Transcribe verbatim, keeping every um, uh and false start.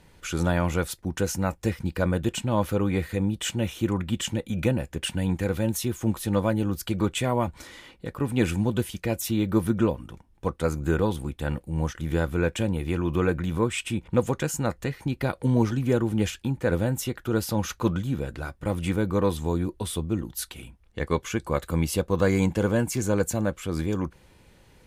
Przyznają, że współczesna technika medyczna oferuje chemiczne, chirurgiczne i genetyczne interwencje w funkcjonowanie ludzkiego ciała, jak również w modyfikację jego wyglądu. Podczas gdy rozwój ten umożliwia wyleczenie wielu dolegliwości, nowoczesna technika umożliwia również interwencje, które są szkodliwe dla prawdziwego rozwoju osoby ludzkiej. Jako przykład komisja podaje interwencje zalecane przez wielu